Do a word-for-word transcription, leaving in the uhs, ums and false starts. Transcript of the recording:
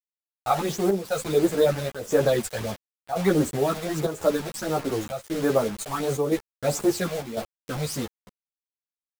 აღნიშნული მიწასვლების რეაბილიტაცია დაიწყება. გამგებლის მოადგილის განცხადებით სენატოროს გასწინდებარი მწვანე ზოლი დასახელებულია და მისი